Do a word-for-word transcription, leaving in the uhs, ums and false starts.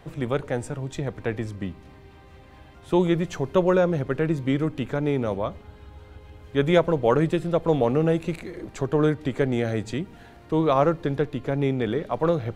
Liver cancer होची hepatitis B. सो यदि छोट बड़े आम हेपेटाइटिस बी रो टीका नहीं नवा, यदि आप बड़ हो जाए आप मन ना कि छोट बड़े टीका निया तो आर तीन टा टीका नहीं नेले आप